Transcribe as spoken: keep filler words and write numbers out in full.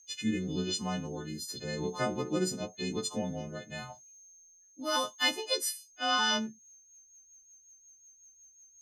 feuding religious minorities today? What, kind of, what, what is an update? What's going on right now? Well, I think it's um,